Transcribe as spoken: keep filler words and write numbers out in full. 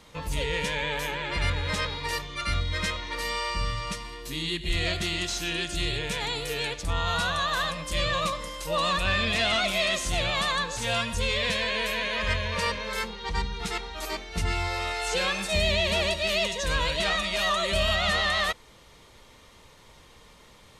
离别的时间也长久，我们俩也相相见。相聚的这样遥远。